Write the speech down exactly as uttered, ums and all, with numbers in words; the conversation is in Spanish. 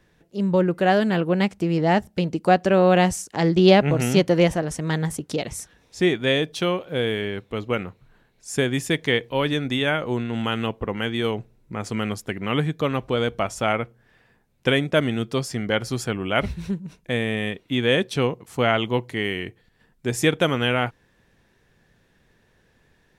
involucrado en alguna actividad veinticuatro horas al día por siete uh-huh. días a la semana si quieres. Sí, de hecho, eh, pues bueno, se dice que hoy en día un humano promedio más o menos tecnológico no puede pasar treinta minutos sin ver su celular. eh, y de hecho fue algo que de cierta manera